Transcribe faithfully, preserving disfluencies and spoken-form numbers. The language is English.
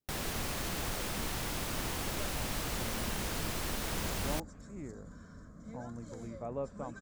Don't fear, only believe. I love Psalm